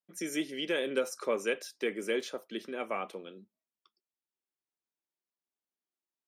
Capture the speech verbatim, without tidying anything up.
sie sich wieder in das Korsett der gesellschaftlichen Erwartungen.